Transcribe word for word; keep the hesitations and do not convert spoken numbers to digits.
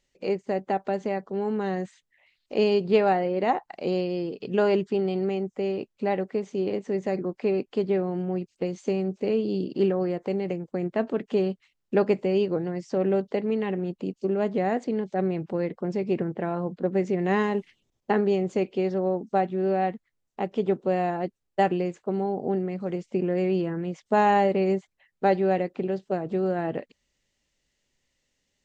esta etapa sea como más eh, llevadera. Eh, lo del fin en mente, claro que sí, eso es algo que, que llevo muy presente y, y lo voy a tener en cuenta porque lo que te digo, no es solo terminar mi título allá, sino también poder conseguir un trabajo profesional. También sé que eso va a ayudar a que yo pueda darles como un mejor estilo de vida a mis padres, va a ayudar a que los pueda ayudar